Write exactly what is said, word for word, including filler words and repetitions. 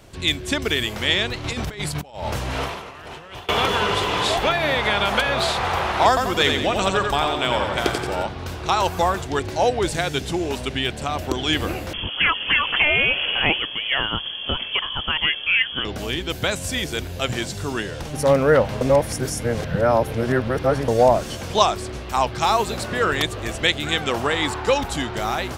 Intimidating man in baseball. Swing and a miss. Armed with a one hundred mile an hour fastball, Kyle Farnsworth always had the tools to be a top reliever. Probably the best season of his career. It's unreal. Enough this in real to watch. Plus, how Kyle's experience is making him the Rays' go-to guy